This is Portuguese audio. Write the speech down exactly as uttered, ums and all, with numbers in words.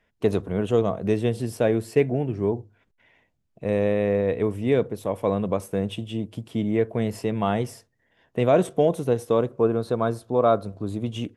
Quer dizer, o primeiro jogo não, desde antes de sair o segundo jogo, é, eu via o pessoal falando bastante de que queria conhecer mais. Tem vários pontos da história que poderiam ser mais explorados, inclusive de